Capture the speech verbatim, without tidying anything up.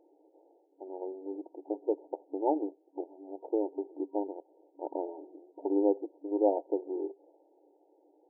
On aurait une musique plus complexe forcément, mais pour vous montrer un peu, dépeindre une problématique similaire à celle de,